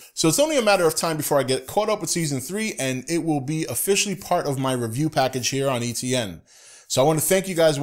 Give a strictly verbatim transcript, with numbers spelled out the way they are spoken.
So it's only a matter of time before I get caught up with season three, and it will be officially part of my review package here on E T N. So I want to thank you guys